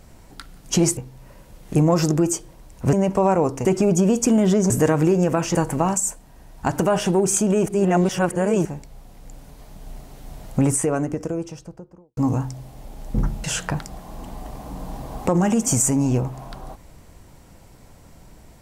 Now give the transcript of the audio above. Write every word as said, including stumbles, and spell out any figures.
через и, может быть, военные повороты, такие удивительные жизни, выздоровления ваши от вас, от вашего усилия или амышавтарейфа. В лице Ивана Петровича что-то трогнуло. Пешка. Помолитесь за нее.